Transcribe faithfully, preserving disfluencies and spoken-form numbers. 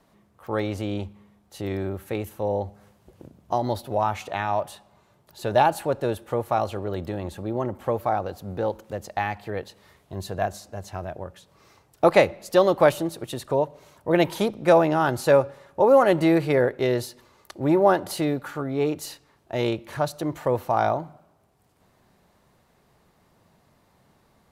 crazy to faithful, almost washed out. So that's what those profiles are really doing. So we want a profile that's built, that's accurate, and so that's, that's how that works. Okay, still no questions, which is cool. We're going to keep going on. So what we want to do here is we want to create a custom profile.